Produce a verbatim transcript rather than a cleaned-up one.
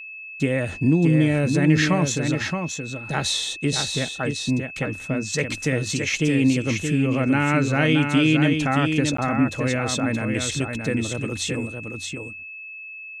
der nunmehr seine Chance sah. Das ist der alten Kämpfer Sekte. Sie stehen ihrem Führer nahe seit jenem Tag des Abenteuers einer missglückten Revolution.